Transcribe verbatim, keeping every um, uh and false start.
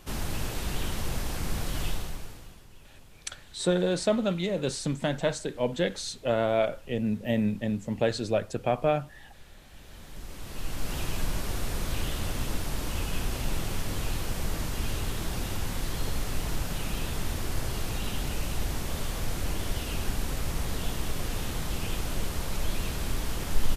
So some of them, yeah, there's some fantastic objects uh, in, in, in from places like Te Papa.